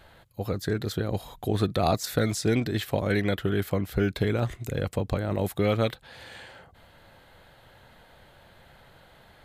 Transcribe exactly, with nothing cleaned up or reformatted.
auch erzählt, dass wir auch große Darts-Fans sind. Ich vor allen Dingen natürlich von Phil Taylor, der ja vor ein paar Jahren aufgehört hat.